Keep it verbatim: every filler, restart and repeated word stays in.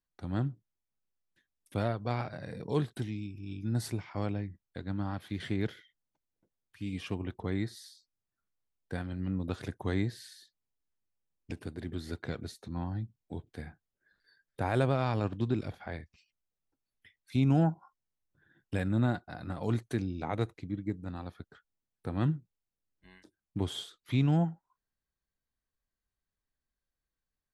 تمام. فقلت للناس اللي حواليا يا جماعة في خير، في شغل كويس تعمل منه دخل كويس لتدريب الذكاء الاصطناعي وبتاع. تعالى بقى على ردود الأفعال. في نوع، لأن أنا أنا قلت العدد كبير جدا على فكرة. تمام. مم. بص، في نوع